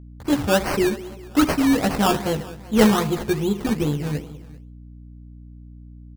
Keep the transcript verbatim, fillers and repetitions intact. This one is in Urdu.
اس وقت سے کچھ ہی اشعار پر یہاں گفتگو کی گئی ہے۔